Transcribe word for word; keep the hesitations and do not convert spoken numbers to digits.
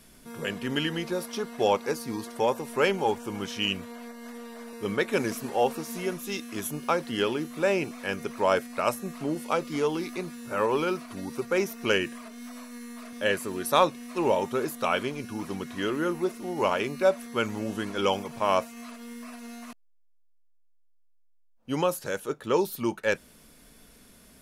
twenty millimeter chipboard is used for the frame of the machine. The mechanism of the C N C isn't ideally plane and the drive doesn't move ideally in parallel to the base plate. As a result, the router is diving into the material with varying depth when moving along a path. You must have a close look at